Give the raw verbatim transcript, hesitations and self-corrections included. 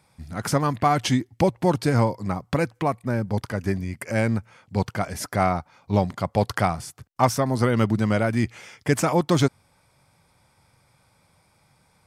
Ak sa vám páči, podporte ho na predplatné bodka denník n bodka es ká lomka podcast. A samozrejme budeme radi, keď sa o to, že